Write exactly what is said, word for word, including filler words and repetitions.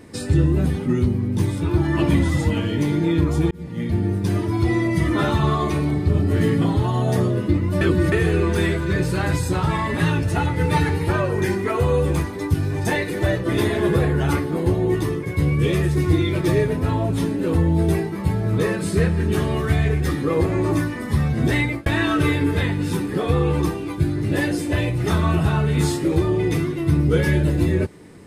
Still that cruise, I'll be singing to you. On the way home, we'll make this our song. I'm talking about cold and gold. Take it with me everywhere I go. It's tequila, baby, don't you know? Then sipping, you're ready to roll. Make it down in Mexico. Let's take on Jalisco, where the